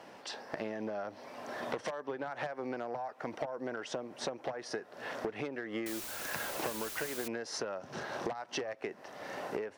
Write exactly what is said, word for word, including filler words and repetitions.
and uh, preferably not have them in a locked compartment or some some place that would hinder you from retrieving this uh, life jacket if